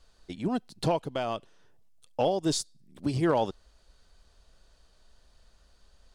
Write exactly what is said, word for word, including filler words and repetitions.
You want to talk about all this, we hear all the